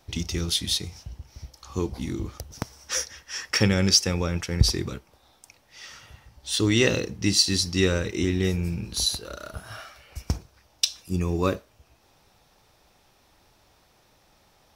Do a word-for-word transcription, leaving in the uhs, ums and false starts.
details you see. Hope you kind of understand what I'm trying to say. But so yeah, this is the uh, aliens. Uh, you know what?